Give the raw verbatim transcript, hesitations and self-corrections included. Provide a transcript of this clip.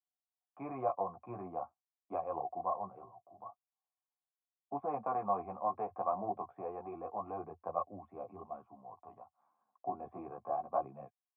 Kirja on kirja ja elokuva on elokuva. Usein tarinoihin on tehtävä muutoksia ja niille on löydettävä uusia ilmaisumuotoja, kun ne siirretään välineestä